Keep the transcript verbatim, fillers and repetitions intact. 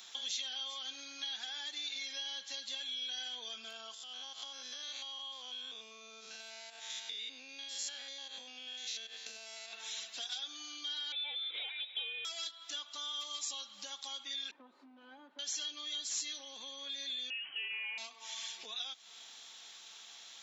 والنهار إذا تجلى وما خلق الذكر والأنثى إن سعيكم لشتى فأما واتقى وصدق بالحسنى فسنيسره لليسرى